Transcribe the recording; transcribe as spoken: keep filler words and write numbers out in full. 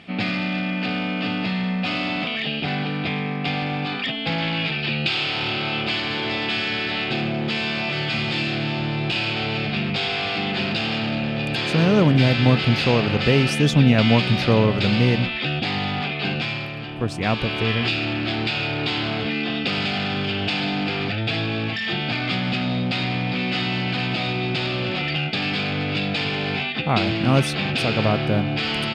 So the other one you had more control over the bass. This one you have more control over the mid. Of course, the output fader. Alright, now let's talk about the